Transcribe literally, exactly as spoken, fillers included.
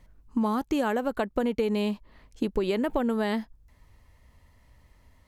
மாத்தி அளவ கட் பண்ணிட்டேனே, இப்போ என்ன பண்ணுவேன்?